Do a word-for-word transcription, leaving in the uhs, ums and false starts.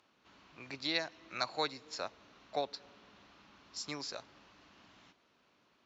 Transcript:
где находится кот снился